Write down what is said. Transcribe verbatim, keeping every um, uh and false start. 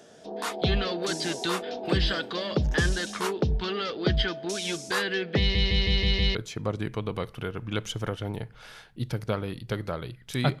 You know what to do. When Shako and the crew pull up with your boot, you better be. Ci się bardziej podoba, które robi lepsze wrażenie i tak dalej, i tak dalej. Czyli... A